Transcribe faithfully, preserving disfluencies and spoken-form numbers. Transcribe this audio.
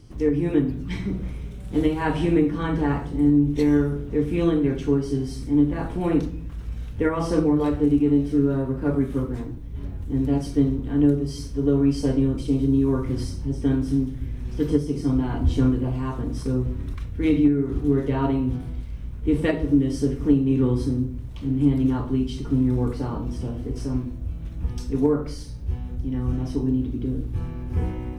They're human, and they have human contact, and they're they're feeling their choices. And at that point, they're also more likely to get into a recovery program. And that's been, I know this, the Lower East Side Needle Exchange in New York has, has done some statistics on that and shown that that happens. So for any of you who are doubting the effectiveness of clean needles and, and handing out bleach to clean your works out and stuff, it's um, it works, you know, and that's what we need to be doing.